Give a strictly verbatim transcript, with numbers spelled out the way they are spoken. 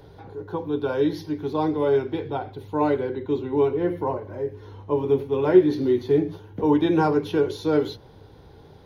a couple of days because I'm going a bit back to Friday because we weren't here Friday other than for the ladies' meeting, but we didn't have a church service.